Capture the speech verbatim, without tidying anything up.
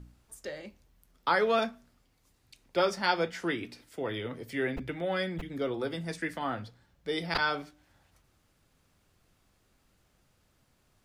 Day. Iowa does have a treat for you. If you're in Des Moines, you can go to Living History Farms. They have